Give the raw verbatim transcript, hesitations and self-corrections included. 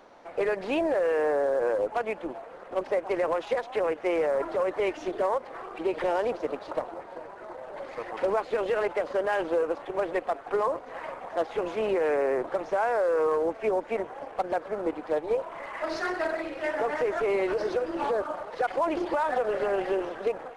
Et le jean, euh, pas du tout. Donc ça a été les recherches qui ont été, euh, qui ont été excitantes. Puis d'écrire un livre, c'est excitant. De voir surgir les personnages, parce que moi je n'ai pas de plan, ça surgit euh, comme ça, euh, au fil, au fil, pas de la plume mais du clavier. Donc c'est, j'apprends l'histoire, je, je, je, je,